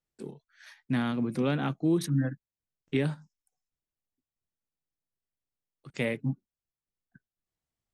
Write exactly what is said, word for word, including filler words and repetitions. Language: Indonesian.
Tuh. Nah, kebetulan aku sebenarnya ya, oke.